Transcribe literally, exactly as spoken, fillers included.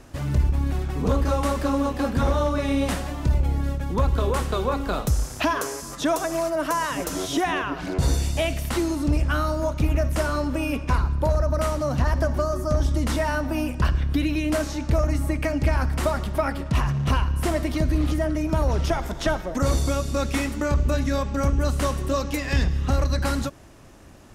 Waka waka waka going. Waka waka waka. Ha! 超ハニワのハイ Yeah! Excuse me, I'm walking the zombie. あ、ボロボロのハート暴走してジャンビー。あ、ギリギリのしっこりして感覚パキパキ。ははせめて記憶に刻んで今をチャップチャップ。ブロッブロッブキンブロッブヨブロッブロソフトキン。腹で感情